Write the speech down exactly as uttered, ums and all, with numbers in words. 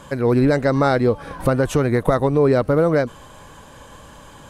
Lo voglio dire anche a Mario Fantaccione che è qua con noi a Pepe Non Game.